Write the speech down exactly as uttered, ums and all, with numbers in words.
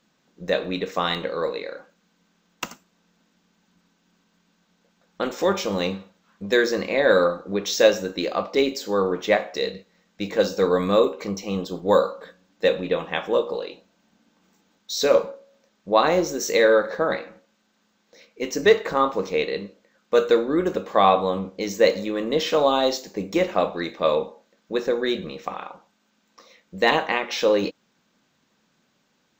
that we defined earlier. Unfortunately, there's an error which says that the updates were rejected because the remote contains work that we don't have locally. So, why is this error occurring? It's a bit complicated, but the root of the problem is that you initialized the GitHub repo with a README file. That actually